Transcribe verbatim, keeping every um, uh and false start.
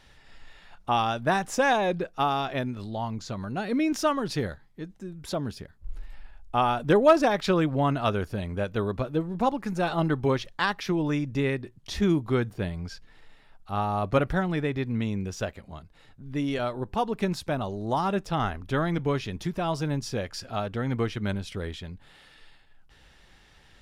Uh, that said, uh, and the long summer night, I mean, summer's here. It, it, summer's here. Uh, there was actually one other thing that the, Repu- the Republicans under Bush actually did two good things, uh, but apparently they didn't mean the second one. The uh, Republicans spent a lot of time during the Bush in two thousand six, uh, during the Bush administration,